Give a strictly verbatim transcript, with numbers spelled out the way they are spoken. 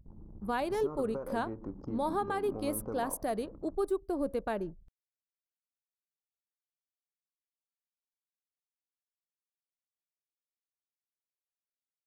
Viral পরীক্ষা মহামারী case ক্লাস্টারে উপযুক্ত হতে পারে।